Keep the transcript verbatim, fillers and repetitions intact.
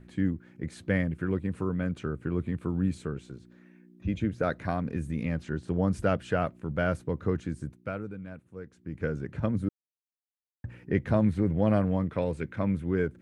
to expand, if you're looking for a mentor, if you're looking for resources, teach hoops dot com is the answer. It's the one-stop shop for basketball coaches. It's better than Netflix because it comes with it comes with one-on-one calls. It comes with